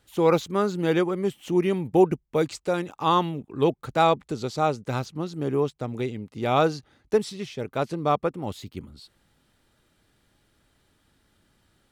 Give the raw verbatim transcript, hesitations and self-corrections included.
ژورس منٛز مِلیٛوو أمِس ژوٗرِم بوٚڑ پٲکِستٲنۍ عام لوک خطاب تہٕ زٕساس دہَ ہس منٛز مِلیوٚوس تمغہ اِمتیاز تٔمۍ سٕنٛزِ شرکژن باپتھ موسیٖقی منٛز۔